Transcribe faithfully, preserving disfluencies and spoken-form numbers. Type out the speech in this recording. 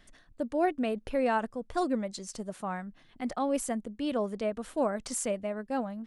The board made periodical pilgrimages to the farm, and always sent the beadle the day before to say they were going.